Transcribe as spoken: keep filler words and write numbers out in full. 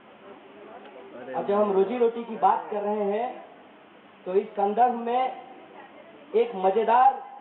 और जब हम रोजी रोटी की बात कर रहे हैं तो इस संदर्भ में एक मजेदार